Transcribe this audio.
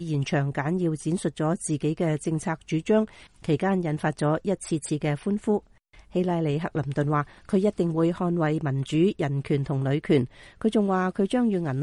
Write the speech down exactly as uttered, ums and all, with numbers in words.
延長簡要闡述咗自己嘅政策主張，期間引發咗一次次嘅歡呼。希拉里·克林頓話：佢一定會捍衛民主、人權同女權。佢仲話佢將要銀